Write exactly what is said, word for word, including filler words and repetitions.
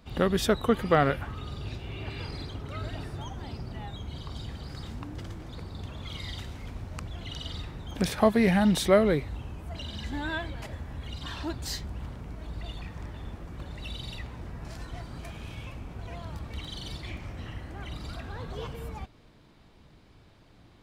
Don't be so quick about it. Just hover your hand slowly. Ouch.